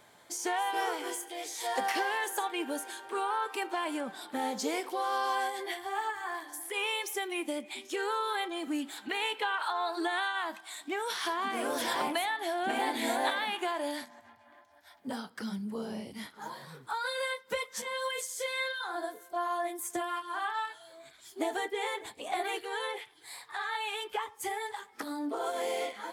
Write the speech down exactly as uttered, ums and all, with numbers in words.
The curse on me was broken by your magic wand. Seems to me that you and me, we make our own luck. New heights, manhood, manhood. I gotta knock on wood. On that picture, wishing on a falling star. Never did me any good. I ain't got to knock on wood.